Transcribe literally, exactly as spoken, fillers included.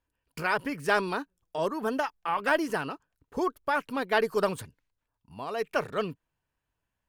Traffic जाममा अरूभन्दा अगाडि जान फुटपाथमा गाडी कुदाउँछन्। मलाई त रन्क